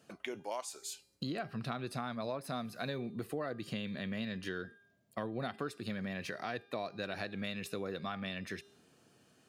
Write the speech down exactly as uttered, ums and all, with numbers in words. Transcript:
good bosses. Yeah, from time to time. A lot of times, I know before I became a manager, or when I first became a manager, I thought that I had to manage the way that my managers